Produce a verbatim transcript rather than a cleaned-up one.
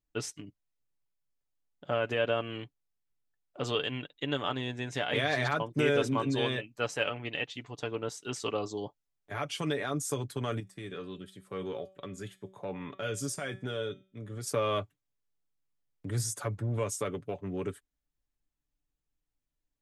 Listen, äh, der dann, also in, in einem Anime, in dem es ja eigentlich Ja, er nicht hat darum geht, eine, dass man so eine, ein, dass er irgendwie ein edgy Protagonist ist oder so. er hat schon eine ernstere Tonalität, also durch die Folge auch an sich bekommen. Äh, Es ist halt eine, ein gewisser, ein gewisses Tabu, was da gebrochen wurde.